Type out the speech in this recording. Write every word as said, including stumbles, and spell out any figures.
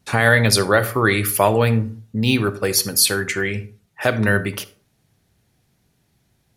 Retiring as a referee following knee replacement surgery, Hebner became